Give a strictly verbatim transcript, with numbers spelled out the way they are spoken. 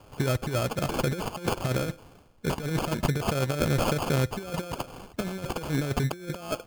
to our two other. So this first putter is going to take to the server and assess our two other, and that's what we're going to do that.